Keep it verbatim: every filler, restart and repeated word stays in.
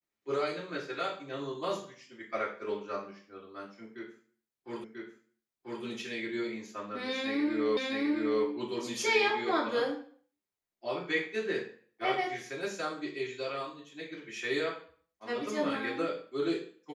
Brian'ın mesela inanılmaz güçlü bir karakter olacağını düşünüyordum ben. Çünkü kurdun, kurdun içine giriyor, insanların içine giriyor, içine giriyor, Hodor'un Hiçbir içine şey giriyor falan. yapmadı. Abi bekledi. Ya Evet. girsene sen bir ejderhanın içine gir, bir şey yap. Tabii Anladın mı? Ya canım. da böyle çok